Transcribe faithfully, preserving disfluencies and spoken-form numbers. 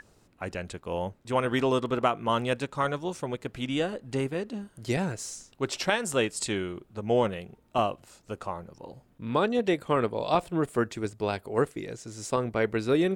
identical. Do you want to read a little bit about Manhã de Carnaval from Wikipedia, David? Yes. Which translates to the morning of the carnival. Manhã de Carnaval, often referred to as Black Orpheus, is a song by Brazilian